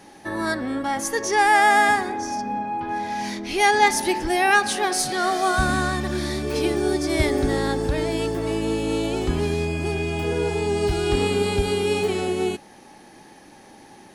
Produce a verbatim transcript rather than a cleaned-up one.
One bites the dust. Yeah, let's be clear, I'll trust no one. You did not break me.